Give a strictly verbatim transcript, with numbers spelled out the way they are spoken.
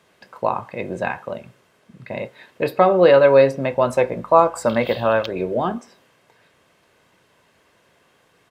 to clock exactly. Okay, there's probably other ways to make one second clock, so make it however you want.